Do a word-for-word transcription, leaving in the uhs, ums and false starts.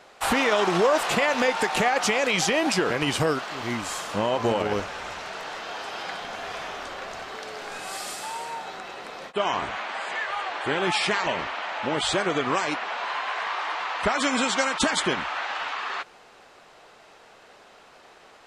Field, Wirth can't make the catch, and he's injured. And he's hurt. He's oh boy. Oh boy. Dawn. Fairly shallow. More center than right. Cousins is going to test him.